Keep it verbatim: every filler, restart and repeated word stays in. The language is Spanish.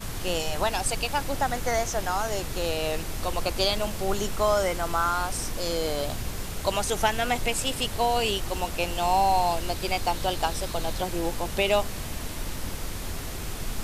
que, bueno, se quejan justamente de eso, ¿no? De que como que tienen un público de nomás, eh, como su fandom específico y como que no, no tiene tanto alcance con otros dibujos, pero